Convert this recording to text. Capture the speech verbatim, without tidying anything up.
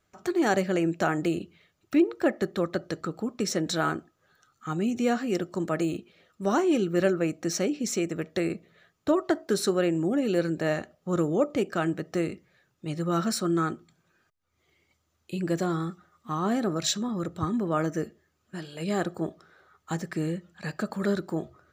அத்தனை அறைகளையும் தாண்டி பின்கட்டு தோட்டத்துக்கு கூட்டி சென்றான். அமைதியாக இருக்கும்படி வாயில் விரல் வைத்து சைகை செய்துவிட்டு தோட்டத்து சுவரின் மூலையில் இருந்த ஒரு ஓட்டை காண்பித்து மெதுவாக சொன்னான், இங்கே தான் ஆயிரம் வருஷமாக ஒரு பாம்பு வாழுது. வெள்ளையாக இருக்கும், அதுக்கு ரெக்க கூட இருக்கும்.